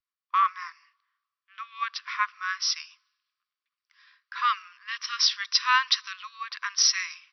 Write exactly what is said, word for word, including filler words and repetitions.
Amen. Lord, have mercy. Come, let us return to the Lord and say,